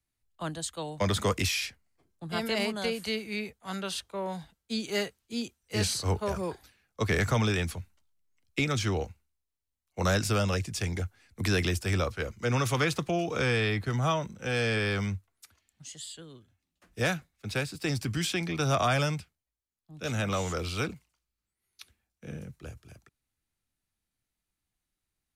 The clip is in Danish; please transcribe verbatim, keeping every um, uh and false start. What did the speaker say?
underscore. Underscore ish. Hun har M A D D Y underscore I S H H. Okay, jeg kommer lidt info. enogtyve år. Hun har altid været en rigtig tænker. Nu gider jeg ikke læse det hele op her. Men hun er fra Vesterbro øh, i København. Øh, hun ser sød ud. Ja, fantastisk. Det er hendes debutsingle, der hedder Island. Okay. Den handler om at være sig selv. Øh, bla, bla, bla.